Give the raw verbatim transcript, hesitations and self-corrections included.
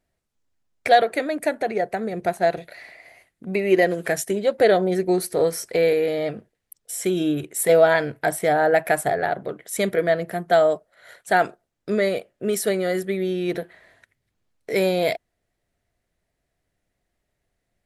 Claro que me encantaría también pasar, vivir en un castillo, pero mis gustos eh, sí se van hacia la casa del árbol. Siempre me han encantado. O sea, me, mi sueño es vivir. eh,